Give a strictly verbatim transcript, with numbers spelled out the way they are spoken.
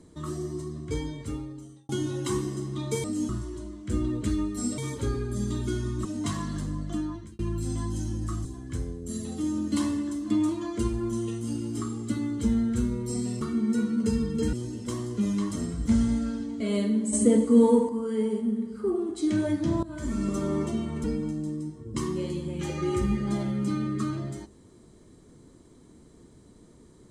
Em sẽ cố quên khung trời hoa màu ngày hè bên anh.